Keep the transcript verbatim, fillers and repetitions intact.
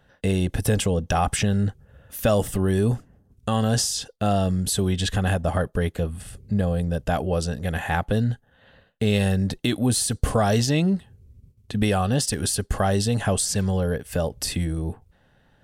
a potential adoption fell through on us. Um, so we just kind of had the heartbreak of knowing that that wasn't going to happen. And it was surprising, to be honest, it was surprising how similar it felt to